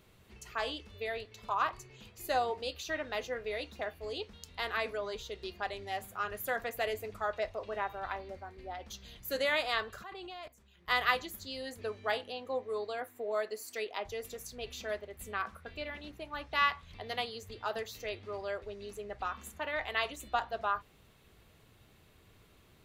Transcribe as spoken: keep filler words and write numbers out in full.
tight, very taut, so make sure to measure very carefully. And I really should be cutting this on a surface that isn't carpet, but whatever, I live on the edge. So there I am cutting it, and I just use the right angle ruler for the straight edges just to make sure that it's not crooked or anything like that, and then I use the other straight ruler when using the box cutter, and I just butt the box